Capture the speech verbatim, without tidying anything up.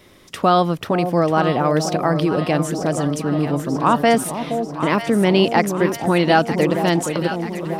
twelve of twenty-four allotted hours to argue against the president's removal from office. And after many experts pointed out that their defense of the